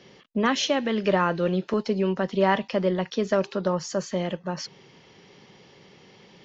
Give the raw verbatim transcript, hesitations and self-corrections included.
Nasce a Belgrado, nipote di un patriarca della Chiesa ortodossa serba.